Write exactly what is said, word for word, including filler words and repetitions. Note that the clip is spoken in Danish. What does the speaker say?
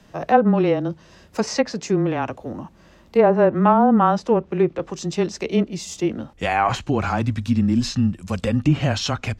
og alt muligt andet for seksogtyve milliarder kroner. Det er altså et meget, meget stort beløb, der potentielt skal ind i systemet. Jeg har også spurgt Heidi Birgitte Nielsen, hvordan det her så kan